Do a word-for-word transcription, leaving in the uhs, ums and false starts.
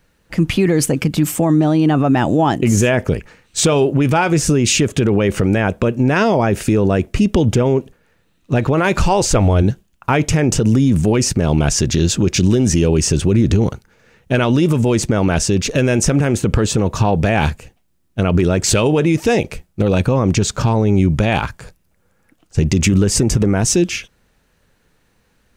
computers that could do four million of them at once. Exactly. So we've obviously shifted away from that. But now I feel like people don't, like when I call someone, I tend to leave voicemail messages, which Lindsay always says, what are you doing? And I'll leave a voicemail message. And then sometimes the person will call back and I'll be like, so what do you think? And they're like, oh, I'm just calling you back. I say, did you listen to the message?